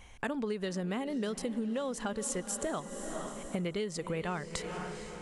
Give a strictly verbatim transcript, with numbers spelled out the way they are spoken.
I don't believe there's a man in Milton who knows how to sit still, and it is a great art.